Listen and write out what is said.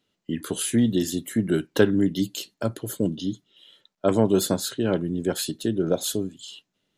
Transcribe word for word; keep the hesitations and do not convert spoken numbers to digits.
Il poursuit des études talmudiques approfondies avant de s'inscrire à l'université de Varsovie.